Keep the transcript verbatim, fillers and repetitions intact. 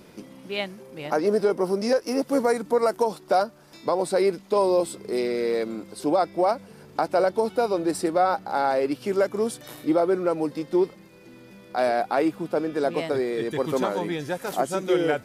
Bien, bien. A diez metros de profundidad. Y después va a ir por la costa, vamos a ir todos eh, subacua, hasta la costa donde se va a erigir la cruz y va a haber una multitud eh, ahí justamente en la bien. costa de, de Puerto Madryn. Bien, ya estás usando que, el